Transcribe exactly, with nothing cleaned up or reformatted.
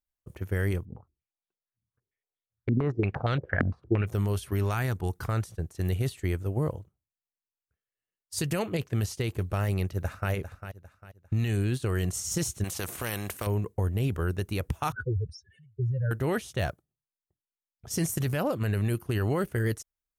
to variable. It is, in contrast, one of the most reliable constants in the history of the world. So don't make the mistake of buying into the high, high, the high, the news or insistence of friend, phone, or neighbor that the apocalypse is at our doorstep. Since the development of nuclear warfare, it's